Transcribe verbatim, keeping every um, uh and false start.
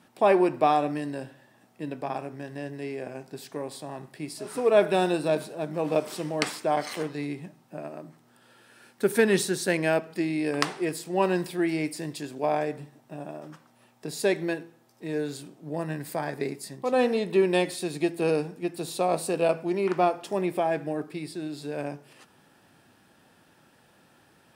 plywood bottom in the in the bottom, and then the uh, the scroll sawn pieces. So what I've done is I've I've milled up some more stock for the um, to finish this thing up. The uh, it's one and three eighths inches wide. Uh, the segment is one and five eighths inches. What I need to do next is get the get the saw set up. We need about twenty-five more pieces. Uh,